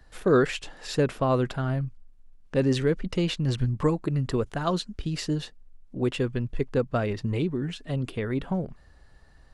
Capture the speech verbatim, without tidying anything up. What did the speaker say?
"First," said Father Time, "that his reputation has been broken into a thousand pieces, which have been picked up by his neighbors and carried home.